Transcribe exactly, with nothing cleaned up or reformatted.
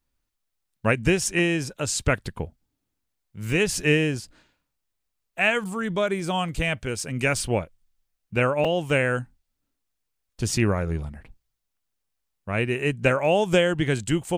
Right? This is a spectacle. This is everybody's on campus, and guess what? They're all there to see Riley Leonard. Right? It, it, they're all there because Duke football